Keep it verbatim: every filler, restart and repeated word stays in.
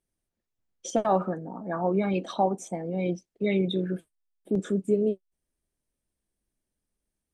孝顺的，然后愿意掏钱，愿意愿意就是付出精力。